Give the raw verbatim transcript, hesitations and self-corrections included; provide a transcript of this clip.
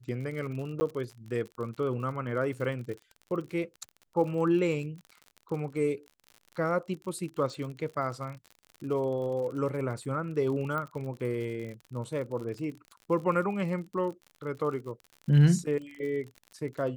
entienden el mundo pues de pronto de una manera diferente, porque como leen, como que cada tipo de situación que pasan lo, lo relacionan de una, como que, no sé, por decir, por poner un ejemplo retórico, Ujú. se, se cayó